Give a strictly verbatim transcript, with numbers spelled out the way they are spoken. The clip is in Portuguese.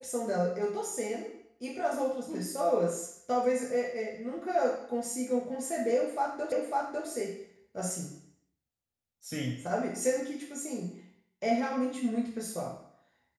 percepção dela, eu tô sendo, e para as outras pessoas, talvez é, é, nunca consigam conceber o fato, de eu, o fato de eu ser assim. Sim. Sabe? Sendo que, tipo assim, é realmente muito pessoal.